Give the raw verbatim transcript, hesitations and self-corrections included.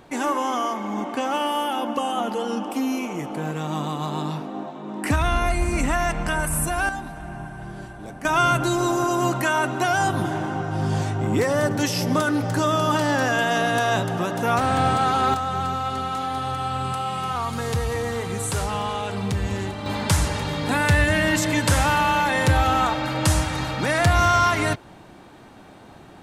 हवाओं का बादल की तरह खाई है कसम, लगा दूंगा दम, ये दुश्मन को है पता। मेरे हिसार में है इश्क दायरा मेरा ये